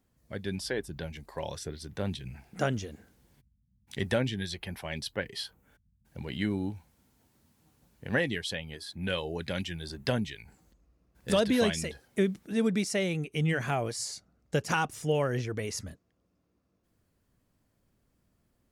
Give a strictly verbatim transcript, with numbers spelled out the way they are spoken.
I didn't say it's a dungeon crawl. I said it's a dungeon. Dungeon. A dungeon is a confined space. And what you and Randy are saying is, no, a dungeon is a dungeon. So I'd be like, say, it, would, it would be saying in your house, the top floor is your basement.